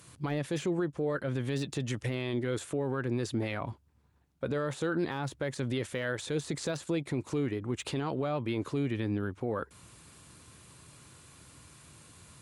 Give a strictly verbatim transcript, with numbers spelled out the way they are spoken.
My official report of the visit to Japan goes forward in this mail, but there are certain aspects of the affair so successfully concluded which cannot well be included in the report.